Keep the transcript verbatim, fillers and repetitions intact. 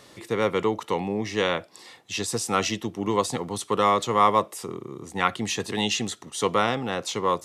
které vedou k tomu, že, že se snaží tu půdu vlastně obhospodářovávat s nějakým šetrnějším způsobem, ne třeba